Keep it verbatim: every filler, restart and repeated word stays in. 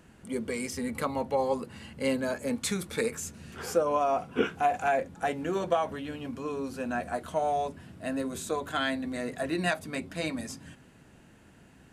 your base, and it'd come up all in uh, in toothpicks. So uh, I, I I knew about Reunion Blues, and I, I called, and they were so kind to me. I, I didn't have to make payments.